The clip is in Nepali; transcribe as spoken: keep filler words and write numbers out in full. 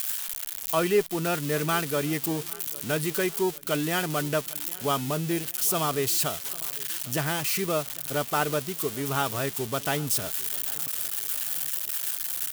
अहिले पुनर्निर्माण गरिएको नजिकैको कल्याण मण्डप वा मन्दिर समावेश छ, जहाँ शिव र पार्वतीको विवाह भएको बताइन्छ।